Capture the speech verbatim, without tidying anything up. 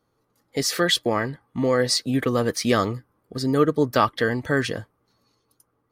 His firstborn, Moris Youdelevitz Young, was a notable doctor in Persia.